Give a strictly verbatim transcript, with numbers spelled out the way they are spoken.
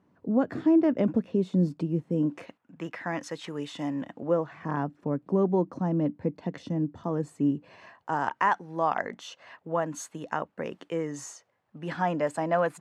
What kind of implications do you think the current situation will have for global climate protection policy uh, at large once the outbreak is behind us? I know it's